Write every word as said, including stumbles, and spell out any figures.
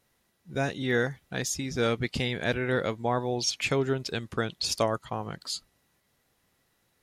That year, Nicieza became editor of Marvel's children's imprint, Star Comics.